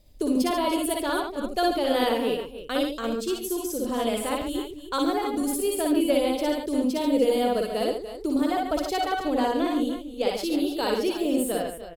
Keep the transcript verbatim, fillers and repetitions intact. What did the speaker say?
तुमच्या गाडीचं काम उत्तम करणार आहे आणि आमची चूक सुधारण्यासाठी आम्हाला दुसरी संधी देण्याच्या तुमच्या निर्णयाबद्दल तुम्हाला पश्चाताप होणार नाही याची मी काळजी घेईन, सर.